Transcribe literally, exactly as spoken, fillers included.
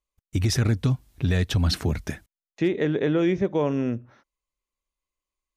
y que ese reto le ha hecho más fuerte. Sí, él, él lo dice con,